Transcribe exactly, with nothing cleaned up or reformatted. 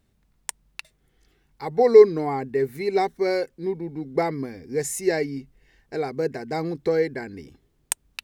Abolo nɔa ɖevi la ƒe nuɖuɖugba me ɣe sia ɣi elabe dada ŋutɔe ɖanɛ.